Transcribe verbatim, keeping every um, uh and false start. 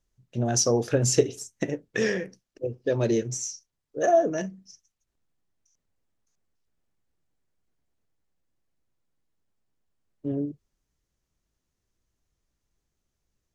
que não é só o francês. Chamaríamos. É, né? Hum,